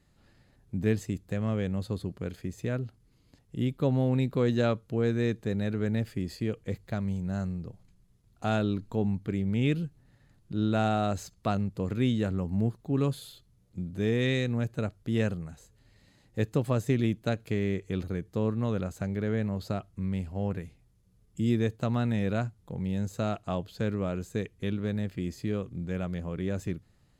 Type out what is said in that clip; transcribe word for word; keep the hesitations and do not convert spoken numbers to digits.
del sistema venoso superficial. Y como único ella puede tener beneficio es caminando. Al comprimir las pantorrillas, los músculos de nuestras piernas, esto facilita que el retorno de la sangre venosa mejore. Y de esta manera comienza a observarse el beneficio de la mejoría circulatoria.